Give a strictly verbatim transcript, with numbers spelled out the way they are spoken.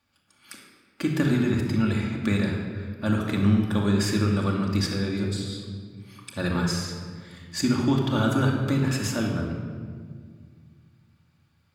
Qué terrible destino les espera a los que nunca obedecieron la buena noticia de Dios. Además, si los justos a duras penas se salvan,